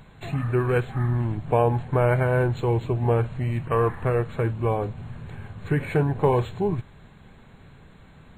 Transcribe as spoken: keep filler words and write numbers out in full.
See the rest of me. Palms of my hands, soles of my feet are peroxide blonde. Friction causes full